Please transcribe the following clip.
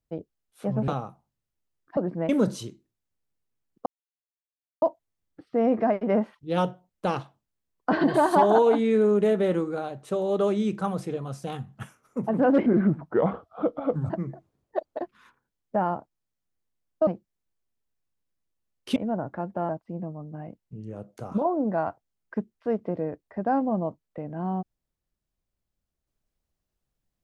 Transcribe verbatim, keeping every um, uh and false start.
優しい。あ、そうですね。キムチ。お、正解です。やった。もうそういうレベルがちょうどいいかもしれません。あ、そうです。ですか。じゃあ、はい。き今のは簡単な次の問題。やった。門がくっついてる果物ってな